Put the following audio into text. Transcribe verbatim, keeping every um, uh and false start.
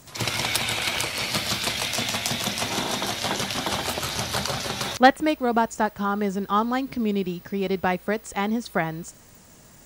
Let's Make Robots dot com is an online community created by Fritz and his friends